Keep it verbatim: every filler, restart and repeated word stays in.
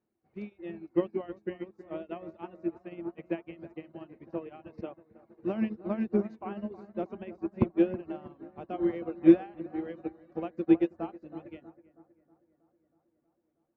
compete and grow through our experience. Uh, that was honestly the same exact game as game one, to be totally honest. So learning learning through these finals, that's what makes the team good. And um, I thought we were able to do that, and we were able to collectively get stops and win the game.